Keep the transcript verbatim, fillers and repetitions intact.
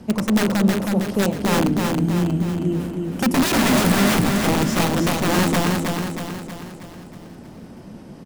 Ni kwa sababu kama kupokea kitu